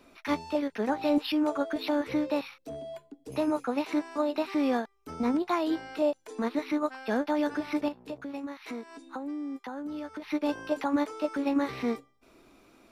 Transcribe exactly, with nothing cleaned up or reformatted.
使ってるプロ選手もごく少数です。でもこれすっごいですよ。何がいいって、まずすごくちょうどよく滑ってくれます。本当によく滑って止まってくれます。